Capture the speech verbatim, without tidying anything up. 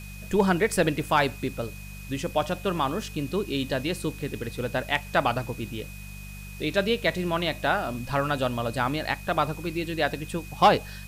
Two hundred seventy five people, দুইশো পঁচাত্তর মানুষ কিন্তু এইটা দিয়ে স্যুপ খেতে পেরেছিল, তার একটা বাঁধাকপি দিয়ে। তো এটা দিয়ে ক্যাটির মনে একটা ধারণা জন্মালো যে আমি আর একটা বাঁধাকপি দিয়ে যদি এত কিছু হয়